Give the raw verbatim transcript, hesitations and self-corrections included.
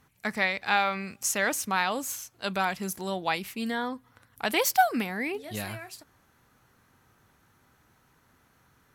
Okay, um, Sarah smiles about his little wifey now. Are they still married? Yes, yeah. They are still